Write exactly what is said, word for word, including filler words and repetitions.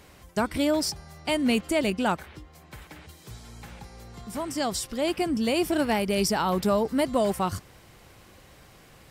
dakrails en metallic lak. Vanzelfsprekend leveren wij deze auto met BOVAG.